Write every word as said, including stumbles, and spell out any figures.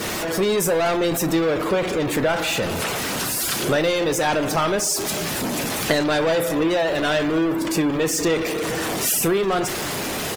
Please allow me to do a quick introduction. My name is Adam Thomas, and my wife Leah and I moved to Mystic three months